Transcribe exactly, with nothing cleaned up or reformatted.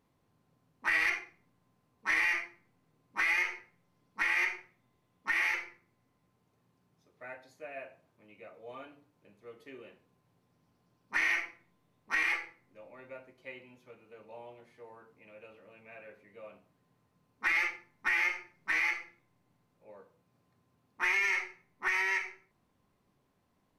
So practice that. When you got one, then throw two in. Don't worry about the cadence, whether they're long or short. You know, it doesn't really matter if you're going or